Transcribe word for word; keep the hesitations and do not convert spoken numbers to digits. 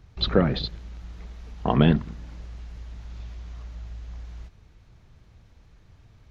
Christ. Amen.